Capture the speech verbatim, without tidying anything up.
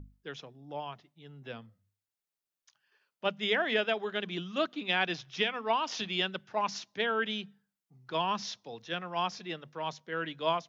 There's a lot in them. But the area that we're going to be looking at is generosity and the prosperity gospel. Generosity and the prosperity gospel.